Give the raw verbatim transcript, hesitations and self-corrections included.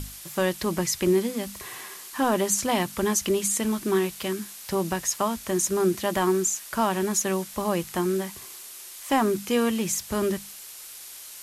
För tobaksspinneriet hördes släpornas gnissel mot marken, tobaksfatens muntra dans, kararnas rop och hojtande, femtio lispund